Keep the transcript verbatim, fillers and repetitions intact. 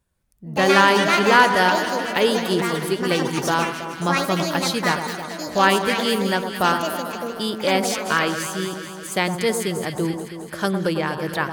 ꯙꯂꯥꯏ ꯖꯤꯂꯥꯗ ꯑꯩꯒꯤ ꯍꯧꯖꯤꯛ ꯂꯩꯔꯤꯕ ꯃꯐꯝ ꯑꯁꯤꯗ ꯈ꯭ꯋꯥꯏꯗꯒꯤ ꯅꯛꯄ ꯏ ꯑꯦꯁ ꯑꯥꯏ ꯁꯤ ꯁꯦꯟꯇꯔꯁꯤꯡ ꯑꯗꯨ ꯈꯪꯕ ꯌꯥꯒꯗ꯭ꯔꯥ?